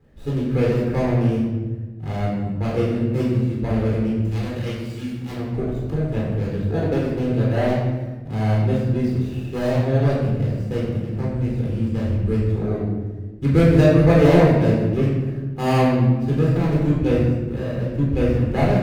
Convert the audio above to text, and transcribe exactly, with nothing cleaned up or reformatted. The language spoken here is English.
semi-creative economy, um, by agencies, by running talent agencies, and of course content creators. All those things are there. Uh, Mister Luce is a shareholder, I think he has a stake in the company, so he's there, he brings all, he brings everybody else basically. Um, so this kind of good place, uh, good place in Dallas.